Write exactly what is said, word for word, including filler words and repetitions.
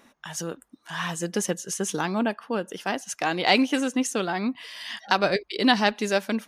Also, sind das jetzt, ist das lang oder kurz? Ich weiß es gar nicht. Eigentlich ist es nicht so lang, aber irgendwie innerhalb dieser fünf